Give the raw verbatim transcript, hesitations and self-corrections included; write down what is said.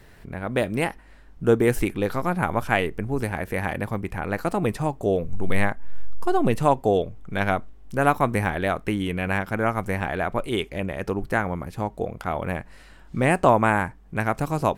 นะครับแบบเนี้ยโดยเบสิกเลยเขาก็ถามว่าใครเป็นผู้เสียหายเสียหายในความผิดฐานอะไรก็ต้องเป็นช่อโกงถูกไหมฮะก็ต้องเป็นช่อโกงนะครับได้รับความเสียหายแล้วตีนะฮะเขาได้รับความเสียหายแล้วเพราะเอกไอ้เนี่ยตัวลูกจ้างมันมาช่อโกงเขานะฮะแม้ต่อมานะครับถ้าข้อสอบ